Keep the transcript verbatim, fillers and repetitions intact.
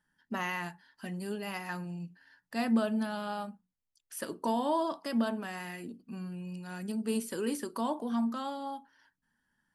mà hình như là cái bên ờ, sự cố, cái bên mà ừm, ờ, nhân viên xử lý sự cố cũng không có